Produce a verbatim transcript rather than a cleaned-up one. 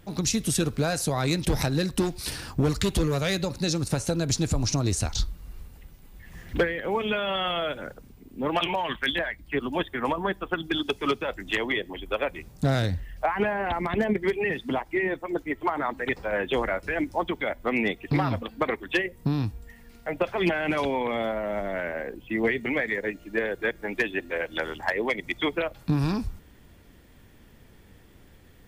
دونك مشيتوا سير بلاس وعاينتوا وحللتوا ولقيتوا الوضعيه، دونك تنجم تفسرنا باش نفهموا شنو اللي صار. باهي ولا نورمالمون الفلاح يصير له مشكل نورمالمون يتصل بالسلطات الجهويه الموجوده غادي. اي احنا معناها ما قبلناش بالحكايه، فما كي سمعنا عن طريق جوهر عسام اون توكا فهمني كي سمعنا بالخبر وكل شيء انتقلنا انا وسي وهيب المهري رئيس دائره الانتاج الحيواني في سوسه